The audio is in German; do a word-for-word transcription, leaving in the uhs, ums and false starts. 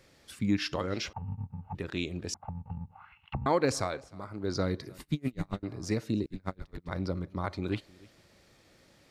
viel Steuern sparen, reinvestieren. Genau deshalb machen wir seit vielen Jahren sehr viele Inhalte gemeinsam mit Martin Richter.